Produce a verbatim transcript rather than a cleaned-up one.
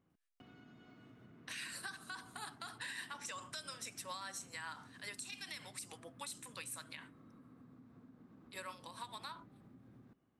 아, 혹시 어떤 음식 좋아하시냐? 아니면 최근에 뭐 혹시 뭐 먹고 싶은 거 있었냐? 이런 거 하거나